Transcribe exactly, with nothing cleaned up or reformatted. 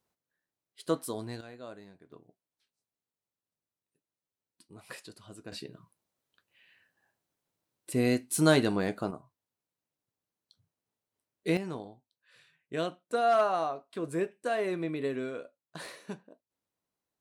一つお願いがあるんやけど、なんかちょっと恥ずかしいな。手繋いでもええかな。ええの？やったー！今日絶対ええ夢見れる。